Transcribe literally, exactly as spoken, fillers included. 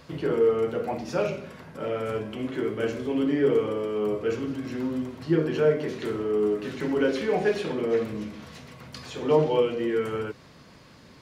d'apprentissage. Euh, donc euh, bah, je vais vous en donner, euh, bah, je, vous, je vais vous dire déjà quelques, quelques mots là-dessus en fait sur le sur l'ordre des euh,